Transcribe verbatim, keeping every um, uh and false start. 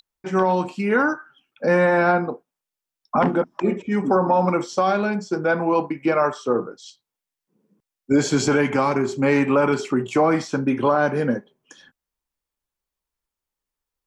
schedule here, and I'm going to mute you for a moment of silence, and then we'll begin our service. This is the day God has made. Let us rejoice and be glad in it.